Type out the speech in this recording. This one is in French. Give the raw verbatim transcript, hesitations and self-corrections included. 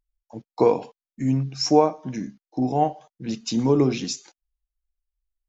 Encore une fois du courant victimologiste.